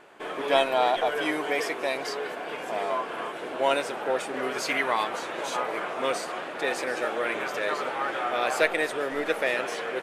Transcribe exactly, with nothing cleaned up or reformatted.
We've done uh, a few basic things. Uh, one is, of course, remove the C D ROMs, which most data centers aren't running these days. Uh, second is we remove the fans, which